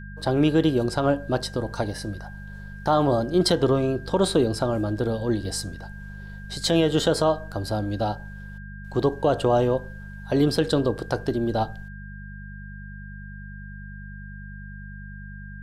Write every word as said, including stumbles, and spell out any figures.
장미 그리기 영상을 마치도록 하겠습니다. 다음은 인체 드로잉 토르소 영상을 만들어 올리겠습니다. 시청해 주셔서 감사합니다. 구독과 좋아요, 알림 설정도 부탁드립니다.